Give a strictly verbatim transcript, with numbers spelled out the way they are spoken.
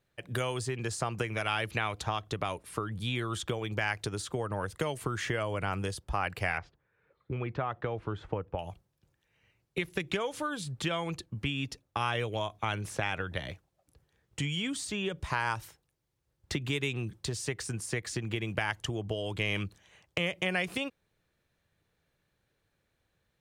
It goes into something that I've now talked about for years, going back to the Score North Gophers show and on this podcast when we talk Gophers football. If the Gophers don't beat Iowa on Saturday, do you see a path to getting to six and six and getting back to a bowl game? And, and I think